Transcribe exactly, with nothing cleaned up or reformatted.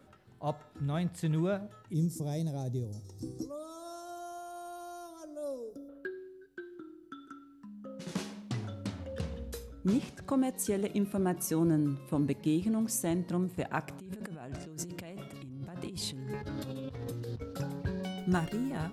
ab neunzehn Uhr im Freien Radio. Hallo, hallo. Nicht kommerzielle Informationen vom Begegnungszentrum für aktive Gewaltlosigkeit in Bad Ischl. Maria